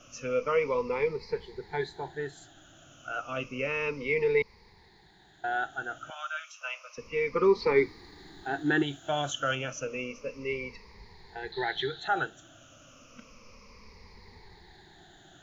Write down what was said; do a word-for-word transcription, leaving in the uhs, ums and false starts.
who are very well known, such as the Post Office, uh, I B M, Unilever, uh, and Ocado, to name but a few, but also uh, many fast-growing S M Es that need uh, graduate talent.